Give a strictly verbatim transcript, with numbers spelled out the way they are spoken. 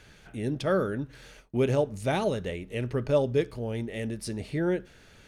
in turn would help validate and propel Bitcoin and its inherent